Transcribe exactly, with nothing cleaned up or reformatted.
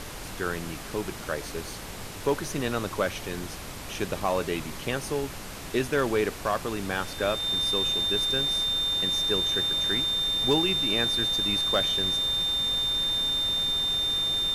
during the COVID crisis, focusing in on the questions: should the holiday be canceled? Is there a way to properly mask up and social distance and still trick or treat? We'll leave the answers to these questions